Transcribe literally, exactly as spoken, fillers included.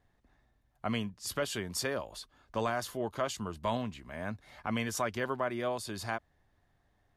I mean, especially in sales. The last four customers boned you, man. I mean, it's like everybody else is happy.